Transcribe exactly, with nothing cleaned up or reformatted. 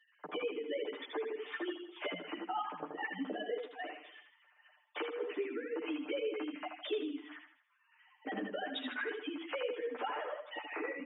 David laid a sprig of sweet scented balm down his mother's place. Took the three rosy daisies and keys, and a bunch of Christy's favorite violets at her